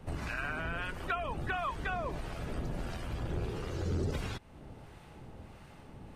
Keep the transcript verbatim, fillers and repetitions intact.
And go, go, go!